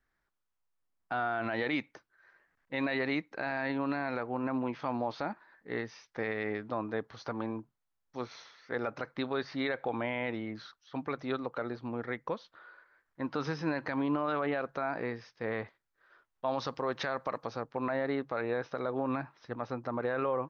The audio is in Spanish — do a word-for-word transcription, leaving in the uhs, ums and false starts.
a Nayarit. En Nayarit hay una laguna muy famosa, este, donde pues también, pues el atractivo es ir a comer y s- son platillos locales muy ricos. Entonces en el camino de Vallarta, este, vamos a aprovechar para pasar por Nayarit, para ir a esta laguna, se llama Santa María del Oro.